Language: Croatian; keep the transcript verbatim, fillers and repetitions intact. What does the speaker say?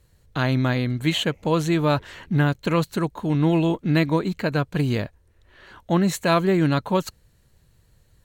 a ima im više poziva na trostruku nulu nego ikada prije. Oni stavljaju na kocku